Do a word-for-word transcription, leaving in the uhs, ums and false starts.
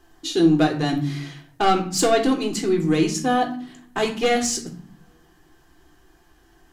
back then. Um, so I don't mean to erase that. I guess